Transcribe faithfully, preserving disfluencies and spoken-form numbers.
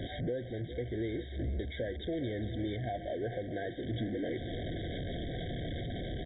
Bergman speculates the Tritonians may have a recognizable humanoid.